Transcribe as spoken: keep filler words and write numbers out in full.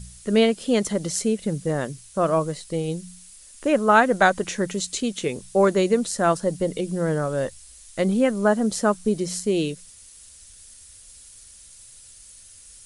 The Manichaeans had deceived him then, thought Augustine. They had lied about the Church's teaching, or they themselves had been ignorant of it, and he had let himself be deceived.